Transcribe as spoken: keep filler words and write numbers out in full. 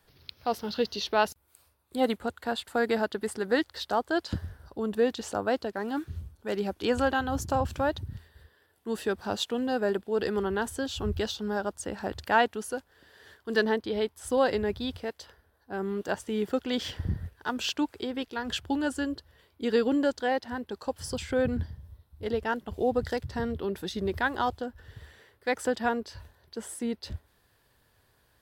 Das macht richtig Spaß. Ja, die Podcast-Folge hat ein bisschen wild gestartet und wild ist auch weitergegangen, weil ich hab Esel dann austauft heute. Nur für ein paar Stunden, weil der Boden immer noch nass ist und gestern war er halt geil draußen. Und dann hat die halt so eine Energie gehabt, ähm, dass die wirklich am Stück ewig lang gesprungen sind, ihre Runde dreht haben, der Kopf so schön elegant nach oben gekriegt haben und verschiedene Gangarten gewechselt haben. Das sieht